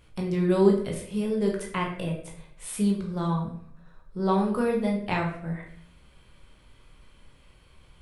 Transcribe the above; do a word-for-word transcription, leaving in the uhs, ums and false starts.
and the road as he looked at it seemed long, longer than ever.